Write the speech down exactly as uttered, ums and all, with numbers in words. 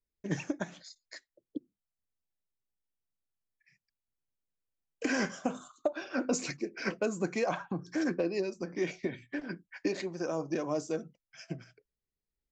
قصدك قصدك ايه يا عم؟ يعني ايه قصدك ايه؟ ايه خيبة القرف دي يا ابو حسن؟